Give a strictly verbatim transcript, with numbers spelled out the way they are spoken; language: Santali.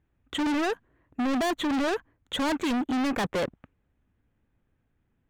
ᱪᱩᱞᱦᱟᱹ ᱱᱚᱰᱟ ᱪᱩᱞᱦᱟᱹ ᱪᱷᱚᱸᱪ ᱤᱧ ᱤᱱᱟᱹ ᱠᱟᱛᱮᱫ